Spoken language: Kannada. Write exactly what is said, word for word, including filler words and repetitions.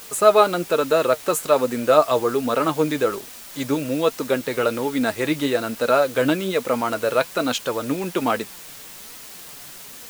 ಪ್ರಸವ ನಂತರದ ರಕ್ತಸ್ರಾವದಿಂದ ಅವಳು ಮರಣ ಹೊಂದಿದಳು. ಇದು ಮೂವತ್ತು ಗಂಟೆಗಳ ನೋವಿನ ಹೆರಿಗೆಯ ನಂತರ ಗಣನೀಯ ಪ್ರಮಾಣದ ರಕ್ತ ನಷ್ಟವನ್ನು ಉಂಟುಮಾಡಿತು.